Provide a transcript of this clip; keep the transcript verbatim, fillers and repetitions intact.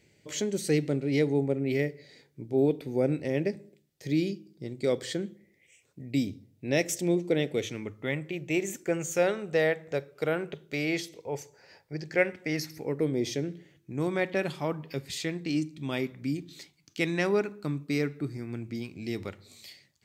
Option जो सही बन रही है वो बन रही है बोथ वन एंड थ्री, यानी कि ऑप्शन डी। नेक्स्ट मूव करें question number twenty. There is concern that the current pace of with current pace of automation no matter how efficient it might be it can never compare to human being labour.